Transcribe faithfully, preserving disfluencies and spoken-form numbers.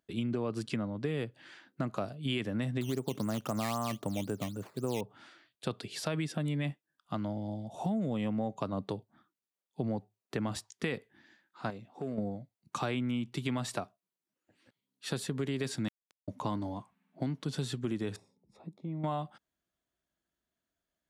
インドア好きなので、なんか家でねできることないかなと思ってたんですけど、ちょっと久々にねあの本を読もうかなと思ってまして、はい、本を買いに行ってきました。久しぶりですね。買うのは本当久しぶりです。最近は